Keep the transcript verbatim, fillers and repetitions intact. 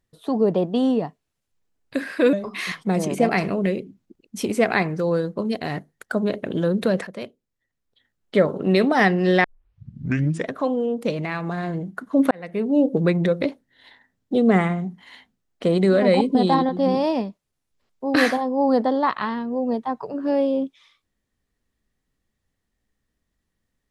Sugar Daddy à? Mà chị Trời xem đất. ảnh ông đấy, chị xem ảnh rồi công nhận là công nhận là lớn tuổi thật ấy. Kiểu nếu mà là mình sẽ không thể nào mà không phải là cái gu của mình được ấy, nhưng mà cái Nhưng đứa mà gu đấy người ta thì nó thế. Gu người ta gu người ta lạ, gu người ta cũng hơi